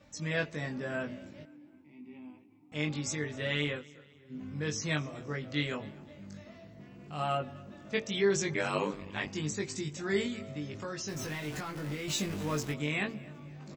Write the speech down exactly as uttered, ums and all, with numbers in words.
Smith, and uh, Angie's here today. I miss him a great deal. Uh, fifty years ago, nineteen sixty-three, the First Cincinnati congregation was began.